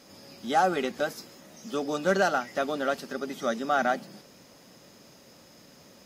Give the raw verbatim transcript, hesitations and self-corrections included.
या वेळेतच जो गोंधळ झाला त्या गोंधळात छत्रपती शिवाजी महाराज